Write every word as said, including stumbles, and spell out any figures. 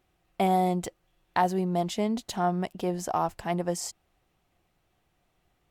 And as we mentioned, Tom gives off kind of a